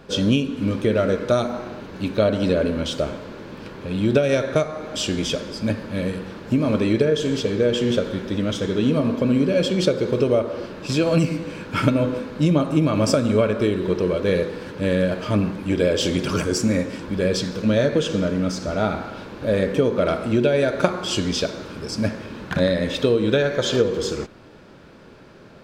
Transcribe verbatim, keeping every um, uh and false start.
に向けられた怒りでありました。ユダヤ化主義者ですね。今までユダヤ主義者ユダヤ主義者と言ってきましたけど、今もこのユダヤ主義者という言葉非常にあの 今, 今まさに言われている言葉で、えー、反ユダヤ主義とかですね、ユダヤ主義とかもややこしくなりますから、えー、今日からユダヤ化主義者ですね、えー、人をユダヤ化しようとする。